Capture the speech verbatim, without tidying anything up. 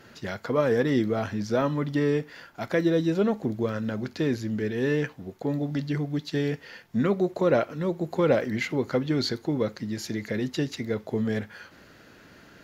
yakabaye areba izamu rye akagerageza no kurwana guteza imbere ubukungu bw'igihugu cye no gukora no gukora ibishoboka byose kubaka igisirikare cye kigakomera.